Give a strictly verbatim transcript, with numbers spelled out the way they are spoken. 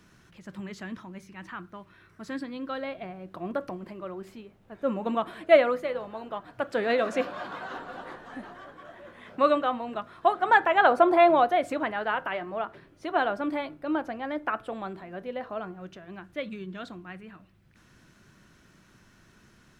其實同你上堂嘅時間差唔多，我相信應該咧誒講得動聽過老師，都唔好咁講，因為有老師喺度，唔好咁講，得罪咗啲老師。唔好咁講，唔好咁講。好，咁啊，大家留心聽喎，即係小朋友打，大人唔好啦。小朋友留心聽，咁啊陣間咧答中問題嗰啲咧可能有獎啊，即係完咗崇拜之後。